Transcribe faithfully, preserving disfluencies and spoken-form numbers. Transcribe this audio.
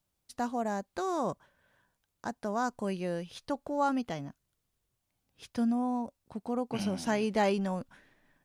したホラーと、あとはこういう人コアみたいな、人の心こそ最大の